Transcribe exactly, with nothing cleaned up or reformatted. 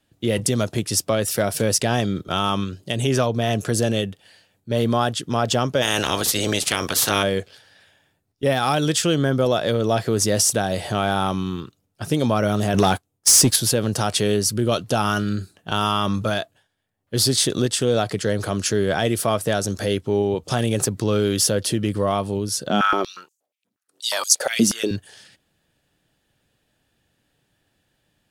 yeah, Dimmer picked us both for our first game. Um, and his old man presented me my my jumper and obviously him his jumper. So yeah, I literally remember like it was like it was yesterday. I um I think I might have only had like six or seven touches. We got done, um, but it was literally like a dream come true. eighty-five thousand people playing against the Blues, so two big rivals. Um, yeah, it was crazy. And